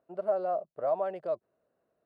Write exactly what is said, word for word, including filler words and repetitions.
ఆంధ్రాల ప్రామాణిక